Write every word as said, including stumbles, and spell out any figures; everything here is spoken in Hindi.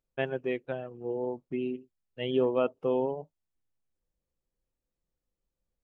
मैंने देखा है वो भी नहीं होगा तो